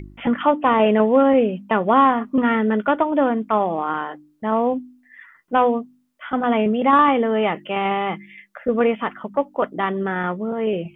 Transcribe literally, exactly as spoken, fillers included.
ฉันเข้าใจนะเว้ยแต่ว่างานมันก็ต้องเดินต่ออะแล้วเราทำอะไรไม่ได้เลยอ่ะแกคือบริษัทเขาก็กดดันมาเว้ย